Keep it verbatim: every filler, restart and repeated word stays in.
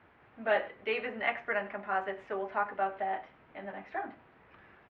But Dave is an expert on composites, so we'll talk about that in the next round.